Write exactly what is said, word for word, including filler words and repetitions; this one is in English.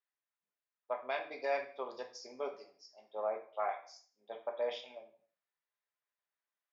But men began to reject simple things and to write tracts, interpretation, and